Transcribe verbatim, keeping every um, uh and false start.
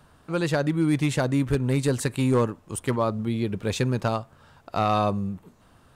पहले शादी भी हुई थी, शादी फिर नहीं चल सकी और उसके बाद भी ये डिप्रेशन में था।